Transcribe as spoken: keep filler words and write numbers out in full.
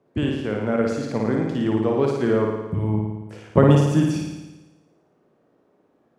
печь на российском рынке, и удалось ли поместить